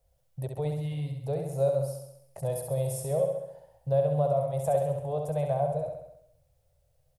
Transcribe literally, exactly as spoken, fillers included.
Depois de dois anos que nós se conheceu, não era uma mensagem um pro outro nem nada.